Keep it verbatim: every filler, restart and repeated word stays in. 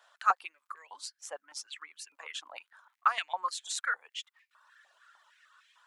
Talking of girls, said Missus Reeves impatiently, I am almost discouraged.